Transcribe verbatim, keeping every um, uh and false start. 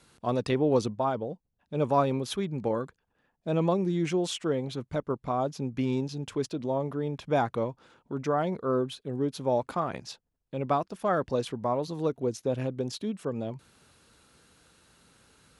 On the table was a Bible and a volume of Swedenborg, and among the usual strings of pepper pods and beans and twisted long green tobacco were drying herbs and roots of all kinds, and about the fireplace were bottles of liquids that had been stewed from them.